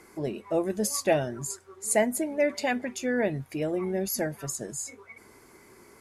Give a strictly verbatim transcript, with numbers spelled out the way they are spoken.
over the stones, sensing their temperature and feeling their surfaces.